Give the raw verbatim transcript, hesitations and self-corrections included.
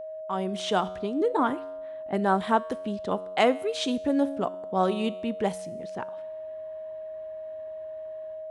I am sharpening the knife, and I'll have the feet off every sheep in the flock while you'd be blessing yourself.